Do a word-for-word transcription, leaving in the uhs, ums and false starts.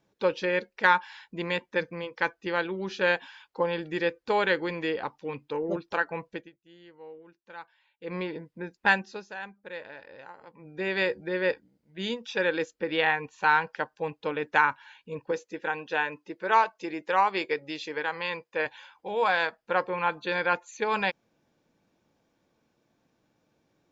cerca di mettermi in cattiva luce con il direttore, quindi appunto ultra competitivo, ultra e mi penso sempre eh, deve, deve vincere l'esperienza, anche appunto l'età in questi frangenti, però ti ritrovi che dici veramente o è proprio una generazione